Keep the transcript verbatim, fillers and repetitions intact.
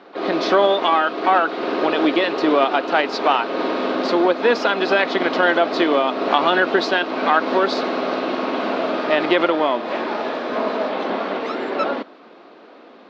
control our arc when we get into a, a tight spot. So with this, I'm just actually going to turn it up to uh, one hundred percent arc force and give it a weld.